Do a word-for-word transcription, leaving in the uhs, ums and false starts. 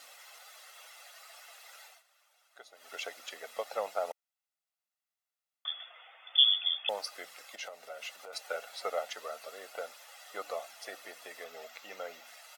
Köszönjük a segítséget Patreon támogatóknak. Conscript, Kis András, Dester, Szörácsi Válta Réten, Jota, cé pé té Genyó, Kínai,